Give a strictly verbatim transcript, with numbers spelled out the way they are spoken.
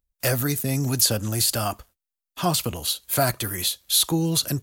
everything would suddenly stop. Hospitals, factories, schools, and